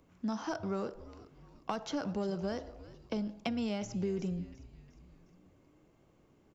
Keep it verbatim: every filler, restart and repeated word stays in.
Northup Road, Orchard Boulevard, and M A S Building.